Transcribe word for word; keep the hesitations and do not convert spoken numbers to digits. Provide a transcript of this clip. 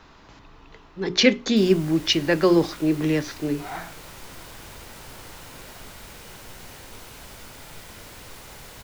начерти ебучий заглохни блесны